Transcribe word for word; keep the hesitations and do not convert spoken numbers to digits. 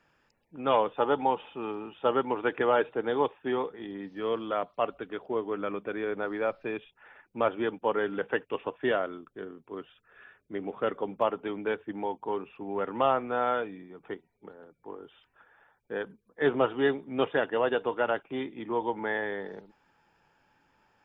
No, sabemos sabemos de qué va este negocio y yo la parte que juego en la Lotería de Navidad es más bien por el efecto social, que pues mi mujer comparte un décimo con su hermana y en fin, eh, pues eh, es más bien, no sea que vaya a tocar aquí y luego me